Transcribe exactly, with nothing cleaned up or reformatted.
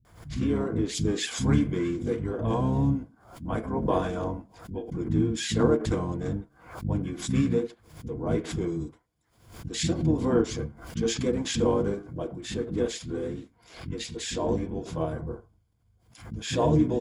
Here is this freebie that your own microbiome will produce serotonin when you feed it the right food. The simple version, just getting started, like we said yesterday, is the soluble fiber. The soluble